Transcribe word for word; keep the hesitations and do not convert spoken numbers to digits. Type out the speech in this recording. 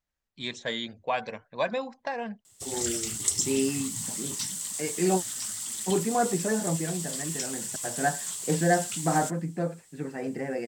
y el Saiyajin cuatro. Igual me gustaron. Uh, sí, eh, los últimos episodios rompieron internet literalmente. O sea, eso era, eso era bajar por TikTok de Super Saiyan tres